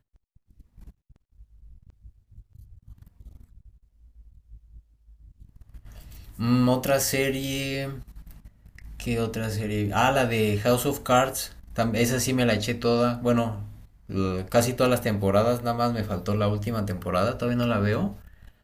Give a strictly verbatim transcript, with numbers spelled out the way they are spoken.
Mm, otra serie. ¿Qué otra serie? Ah, la de House of Cards. Tam- esa sí me la eché toda. Bueno, l- casi todas las temporadas. Nada más me faltó la última temporada. Todavía no la veo.